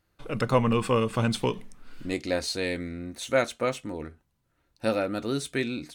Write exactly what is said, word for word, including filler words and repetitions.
at der kommer noget for, for hans fod. Niklas, øh, svært spørgsmål. Havde Real Madrid spillet